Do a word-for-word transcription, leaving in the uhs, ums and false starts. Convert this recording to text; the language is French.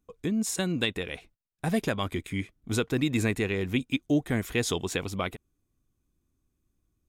une scène d'intérêt. Avec la banque Q, vous obtenez des intérêts élevés et aucun frais sur vos services bancaires.